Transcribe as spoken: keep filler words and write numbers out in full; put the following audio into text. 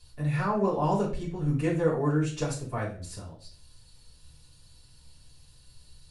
And how will all the people who give their orders justify themselves?